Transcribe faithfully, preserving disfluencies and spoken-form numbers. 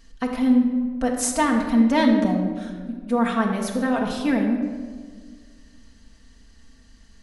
I can but stand condemned, then, your highness, without a hearing.